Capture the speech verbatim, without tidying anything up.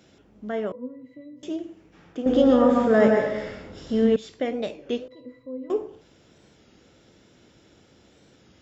by your own fancy, thinking of like he will spend that ticket for you.